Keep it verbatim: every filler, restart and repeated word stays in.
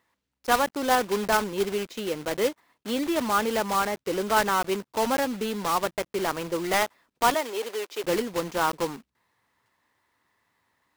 சவத்துலா குண்டாம் நீர்வீழ்ச்சி என்பது இந்திய மாநிலமான தெலுங்கானாவின் கொமரம் பீம் மாவட்டத்தில் அமைந்துள்ள பல நீர்வீழ்ச்சிகளில் ஒன்றாகும்.